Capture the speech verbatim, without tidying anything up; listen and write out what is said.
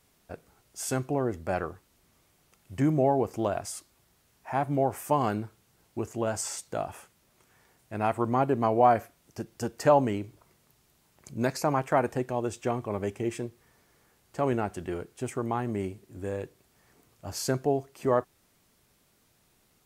Simpler is better. Do more with less. Have more fun with less stuff. And I've reminded my wife to, to tell me, next time I try to take all this junk on a vacation, tell me not to do it. Just remind me that a simple Q R